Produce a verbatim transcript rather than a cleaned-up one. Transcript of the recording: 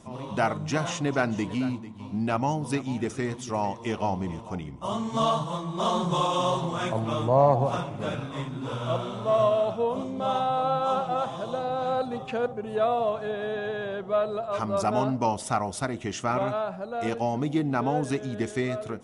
در جشن بندگی نماز عید فطر را اقامه می‌کنیم. الله الله اکبر، الله اکبر، اللهم اهل الکبریاء والعظمه. همزمان با سراسر کشور اقامه نماز عید فطر